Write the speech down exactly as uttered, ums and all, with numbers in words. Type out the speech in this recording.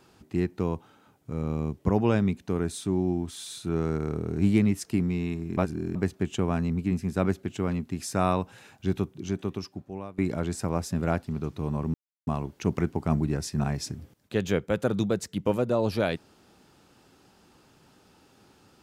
Tieto problémy, ktoré sú s hygienickými zabezpečovaním, hygienickým zabezpečovaním tých sál, že to, že to trošku poľaví a že sa vlastne vrátime do toho normálu, čo predpokladám bude asi na jeseň. Keďže Peter Dubecký povedal, že aj